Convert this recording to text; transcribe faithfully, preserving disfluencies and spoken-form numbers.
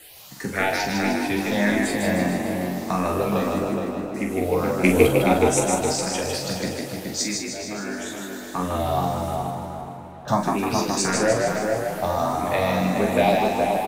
capacity to dance and uh, people were able to such as you can see these numbers uh, companies, et cetera. Um, and with that, with that.